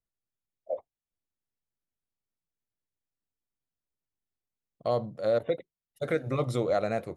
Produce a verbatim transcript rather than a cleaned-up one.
اه ب- آه، فكره فكره بلوجز واعلانات